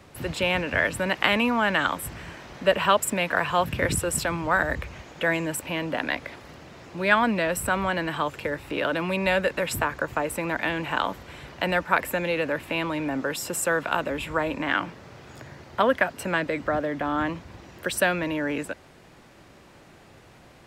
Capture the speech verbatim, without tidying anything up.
the janitors, and anyone else that helps make our healthcare system work during this pandemic. We all know someone in the healthcare field, and we know that they're sacrificing their own health and their proximity to their family members to serve others right now. I look up to my big brother, Don, for so many reasons.